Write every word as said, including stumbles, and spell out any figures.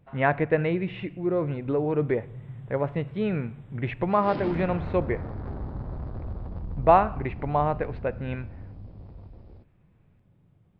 nějaké té nejvyšší úrovni dlouhodobě, tak vlastně tím, když pomáháte už jenom sobě, ba, když pomáháte ostatním,